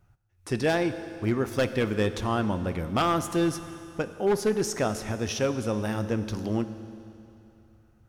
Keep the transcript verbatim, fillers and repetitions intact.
Today, we reflect over their time on LEGO Masters, but also discuss how the show has allowed them to launch